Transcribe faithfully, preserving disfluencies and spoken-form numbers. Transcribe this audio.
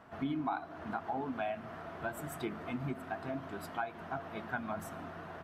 Meanwhile, the old man persisted in his attempt to strike up a conversation.